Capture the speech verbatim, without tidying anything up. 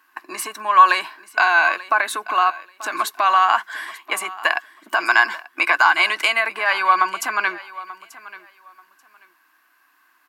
niin sit mulla oli ää, pari suklaa, semmoista palaa ja sitten tämmönen, mikä tää on, ei nyt energiajuoma, mutta semmonen